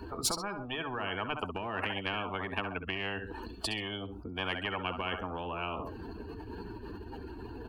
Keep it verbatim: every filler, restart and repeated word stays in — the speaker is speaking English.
Sometimes mid-ride, I'm at the bar hanging out, fucking having a beer, too. And then I get on my bike and roll out.